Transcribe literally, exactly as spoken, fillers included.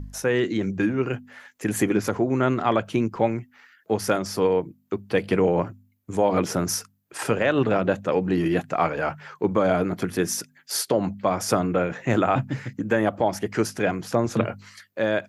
sig i en bur till civilisationen, alla King Kong. Och sen så upptäcker då varelsens föräldrar detta och blir ju jättearga och börjar naturligtvis stompa sönder hela den japanska kustremsan sådär. Eh,